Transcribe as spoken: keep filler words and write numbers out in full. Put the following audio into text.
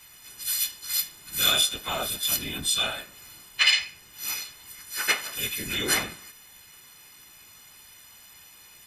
Dust deposits on the inside. Take your new one.